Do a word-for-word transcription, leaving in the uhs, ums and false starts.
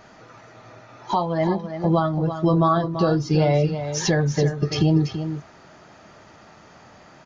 Holland, along with Lamont Dozier, served as the team